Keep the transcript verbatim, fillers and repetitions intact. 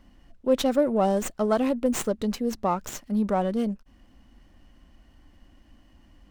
Whichever it was, a letter had been slipped into his box, and he brought it in.